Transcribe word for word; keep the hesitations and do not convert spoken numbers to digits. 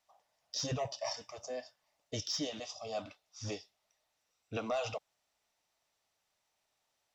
Qui est donc Harry Potter et qui est l'effroyable V, le mage dont